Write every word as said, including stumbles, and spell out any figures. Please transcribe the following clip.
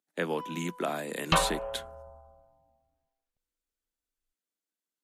af vort ligeblege ansigt.